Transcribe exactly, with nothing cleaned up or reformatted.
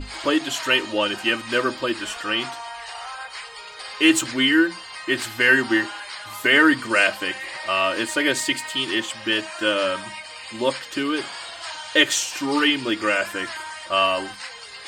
play Distraint one if you have never played Distraint. It's weird. It's very weird. Very graphic. Uh, it's like a sixteen-ish bit um, look to it. Extremely graphic. Uh,